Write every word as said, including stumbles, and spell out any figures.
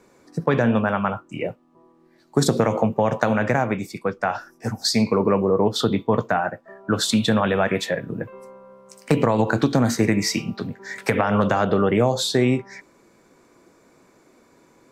che poi dà il nome alla malattia. Questo però comporta una grave difficoltà per un singolo globulo rosso di portare l'ossigeno alle varie cellule e provoca tutta una serie di sintomi che vanno da dolori ossei,